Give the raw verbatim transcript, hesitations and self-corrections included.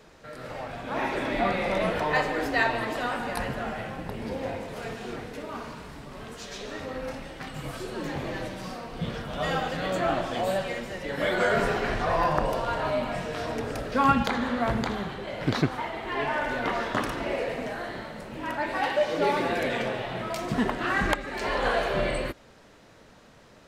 As we're stabbing yourself, yeah, it's all right. Wait, where is it? Oh. John, turn it around again. I kind of think John